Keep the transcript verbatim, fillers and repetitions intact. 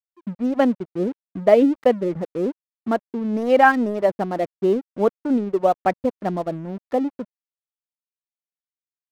ಜೀವಂತಿಕೆ, ದೈಹಿಕ ದೃಢತೆ ಮತ್ತು ನೇರ ನೇರ ಸಮರಕ್ಕೆ ಒತ್ತು ನೀಡುವ ಪಠ್ಯಕ್ರಮವನ್ನು ಕಲಿಸುತ್ತದೆ.